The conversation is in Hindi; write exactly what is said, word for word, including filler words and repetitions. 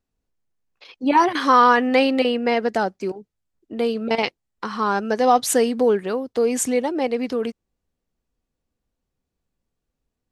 यार हाँ, नहीं नहीं, मैं बताती हूँ। नहीं मैं, हाँ मतलब आप सही बोल रहे हो, तो इसलिए ना मैंने भी थोड़ी